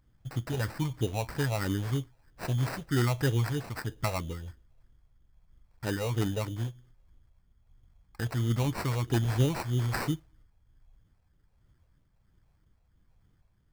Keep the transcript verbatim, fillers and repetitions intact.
qui quittait la foule pour rentrer à la maison, son disciple l'interrogeait sur cette parabole. Alors il leur dit: « Êtes-vous donc sans intelligence, vous aussi ?